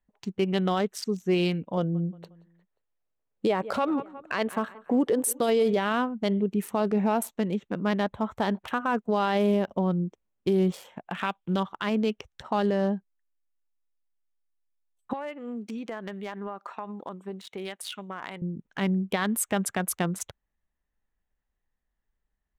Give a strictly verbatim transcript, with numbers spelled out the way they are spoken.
die Dinge neu zu sehen und ja, komm einfach gut ins neue Jahr. Wenn du die Folge hörst, bin ich mit meiner Tochter in Paraguay und ich habe noch einige tolle Folgen, die dann im Januar kommen und wünsche dir jetzt schon mal einen, einen ganz, ganz, ganz, ganz